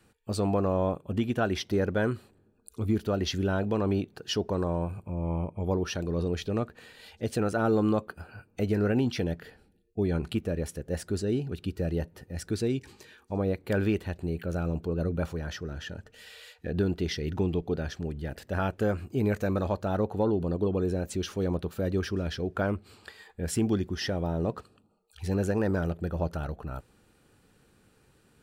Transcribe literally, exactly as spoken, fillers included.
Azonban a, a digitális térben, a virtuális világban, amit sokan a, a, a valósággal azonosítanak, egyszerűen az államnak egyenlőre nincsenek olyan kiterjesztett eszközei, vagy kiterjedt eszközei, amelyekkel védhetnék az állampolgárok befolyásolását, döntéseit, gondolkodásmódját. Tehát én értelemben a határok valóban a globalizációs folyamatok felgyorsulása okán szimbolikussá válnak, hiszen ezek nem állnak meg a határoknál.